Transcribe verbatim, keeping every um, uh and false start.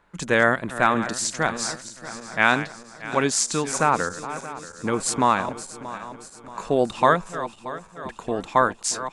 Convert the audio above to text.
there and found distress, and, what is still sadder, no smile, cold hearth and cold hearts.